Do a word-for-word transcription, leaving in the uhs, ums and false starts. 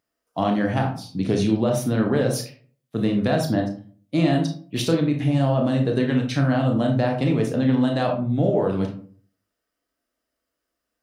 on your house because you lessen their risk for the investment, and you're still going to be paying all that money that they're going to turn around and lend back anyways, and they're going to lend out more than what